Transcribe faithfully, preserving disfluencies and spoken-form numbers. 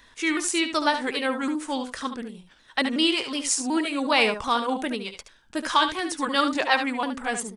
She received the letter in a room full of company, and immediately swooning away upon opening it, the contents were known to everyone present.